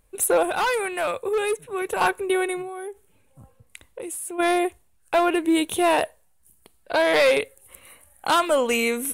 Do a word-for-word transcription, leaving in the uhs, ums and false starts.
So I don't even know who these people are talking to anymore. I swear, I want to be a cat. Alright, I'm gonna leave.